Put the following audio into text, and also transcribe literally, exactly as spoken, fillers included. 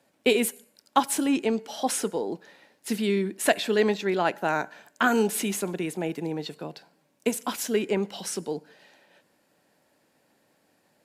It is utterly impossible to view sexual imagery like that and see somebody as made in the image of God. It's utterly impossible.